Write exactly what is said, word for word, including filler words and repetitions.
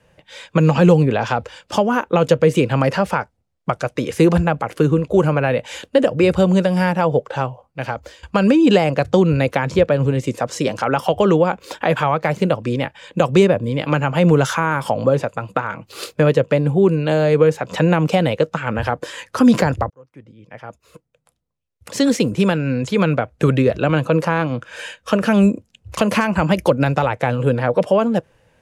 มันน้อยลงอยู่แล้วครับเพราะว่าเราจะไปเสี่ยงทำไมถ้าฝากปกติซื้อพันธบัตรซื้อหุ้นกู้ธรรมดาเนี่ยได้ดอกเบี้ยเพิ่มขึ้นตั้งห้าเท่าหกเท่านะครับมันไม่มีแรงกระตุ้นในการที่จะไปลงทุนในสินทรัพย์เสี่ยงครับแล้วเขาก็รู้ว่าไอ้ภาวะการขึ้นดอกเบี้ยเนี่ยดอกเบี้ยแบบนี้เนี่ยมันทำให้มูลค่าของบริษัทต่างๆไม่ว่าจะเป็นหุ้นเอ่ยบริษัทชั้นนำแค่ไหนก็ตามนะครับก็มีการปรับลดอยู่ดีนะครับซึ่งสิ่งที่มันที่มันแบบดูเดือดแล้วมันค่อนข้างค่อนข้างค่อนข้างทำให้กดดันตลาดการลงทุนนะครับก็เพราะว่าตั้งแต่